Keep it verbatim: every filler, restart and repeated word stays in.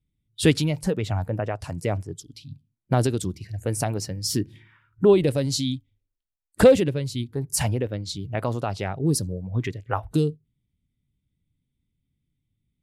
所以今天特别想来跟大家谈这样子的主题。那这个主题可能分三个层次：洛伊的分析、科学的分析跟产业的分析，来告诉大家为什么我们会觉得老歌